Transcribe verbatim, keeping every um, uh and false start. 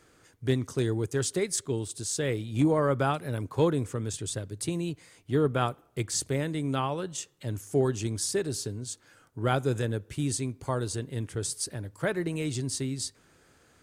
been clear with their state schools to say, you are about, and I'm quoting from Mister Sabatini, you're about expanding knowledge and forging citizens rather than appeasing partisan interests and accrediting agencies.